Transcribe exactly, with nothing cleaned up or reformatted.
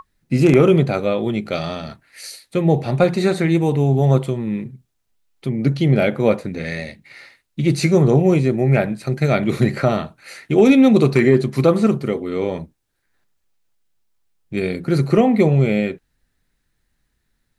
이제 여름이 다가오니까 좀 뭐 반팔 티셔츠를 입어도 뭔가 좀, 좀 느낌이 날 것 같은데 이게 지금 너무 이제 몸이 안, 상태가 안 좋으니까 이 옷 입는 것도 되게 좀 부담스럽더라고요. 예. 그래서 그런 경우에